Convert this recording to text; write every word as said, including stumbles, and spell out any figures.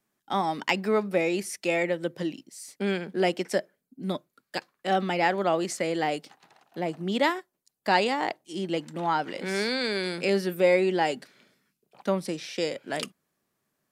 um, I grew up very scared of the police. Mm. Like, it's a, no, uh, my dad would always say, like, like, mira, calla, y, like, no hables. Mm. It was very, like, don't say shit. Like,